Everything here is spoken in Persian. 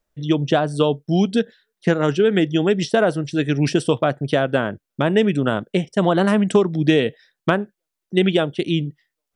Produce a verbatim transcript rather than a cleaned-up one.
مدیوم جذاب بود که راجع به مدیومه بیشتر از اون چیزی که روش صحبت می‌کردن. من نمیدونم، احتمالاً همینطور بوده. من نمیگم که این